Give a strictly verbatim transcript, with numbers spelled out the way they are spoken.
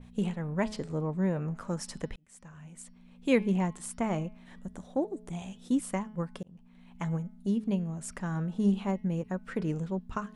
He had a wretched little room close to the pigsties. Here he had to stay, but the whole day he sat working, and when evening was come, he had made a pretty little pie